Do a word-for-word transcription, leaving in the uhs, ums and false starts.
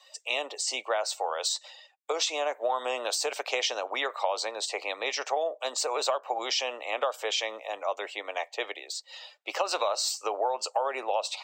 and seagrass forests. Oceanic warming, acidification that we are causing is taking a major toll, and so is our pollution and our fishing and other human activities. Because of us, the world's already lost